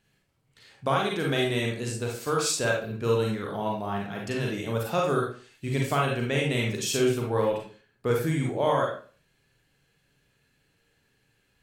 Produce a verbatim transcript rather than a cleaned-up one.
Buying a domain name is the first step in building your online identity. And with Hover, you can find a domain name that shows the world both who you are